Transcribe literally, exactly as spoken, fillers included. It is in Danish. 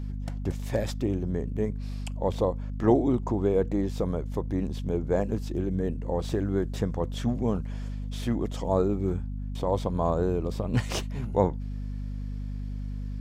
det faste element, ikke? Og så blodet kunne være det, som er forbindes med vandets element, og selve temperaturen, syvogtredive, så og så meget, eller sådan, ikke? Mm. Hvor